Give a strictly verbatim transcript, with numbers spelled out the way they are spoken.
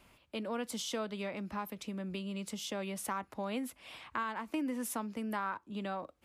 in order to show that you're an imperfect human being, you need to show your sad points. And I think this is something that, you know,